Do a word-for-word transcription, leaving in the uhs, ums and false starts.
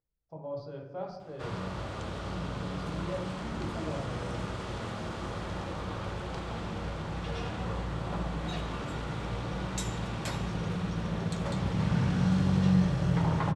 For vores øh, første øh,